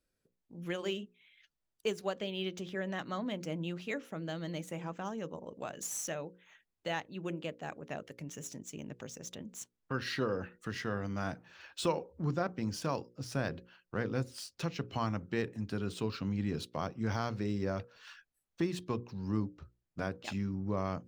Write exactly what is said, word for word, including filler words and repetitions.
really is what they needed to hear in that moment. And you hear from them and they say how valuable it was. So that you wouldn't get that without the consistency and the persistence. For sure, for sure on that. So with that being said, right, let's touch upon a bit into the social media spot. You have a uh, Facebook group that yep. you uh,